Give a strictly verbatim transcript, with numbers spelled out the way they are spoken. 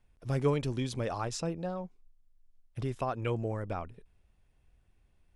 Am I going to lose my eyesight now? And he thought no more about it.